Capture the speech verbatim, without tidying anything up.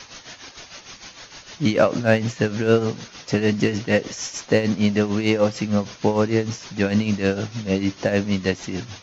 He outlined several challenges that stand in the way of Singaporeans joining the maritime industry.